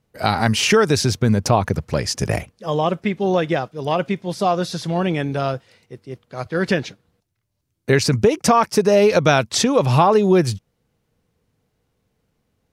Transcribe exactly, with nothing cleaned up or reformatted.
Uh, I'm sure this has been the talk of the place today. A lot of people, uh, yeah, a lot of people saw this this morning, and uh, it, it got their attention. There's some big talk today about two of Hollywood's